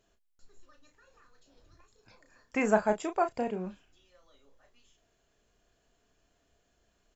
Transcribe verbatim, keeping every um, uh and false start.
ты захочу повторю